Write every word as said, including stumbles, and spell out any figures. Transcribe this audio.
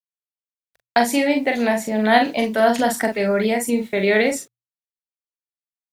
Ha sido internacional en todas las categorías inferiores